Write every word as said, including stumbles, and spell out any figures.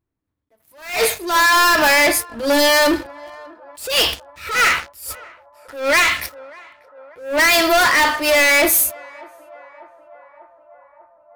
The first flowers bloom. Tick, hatch, crack, rainbow appears.